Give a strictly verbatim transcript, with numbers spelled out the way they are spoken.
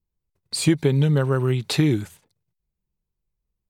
Supernumerary tooth.